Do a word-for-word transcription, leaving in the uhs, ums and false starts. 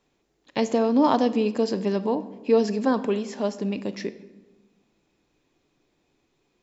as there were no other vehicles available he was given a police hearse to make a trip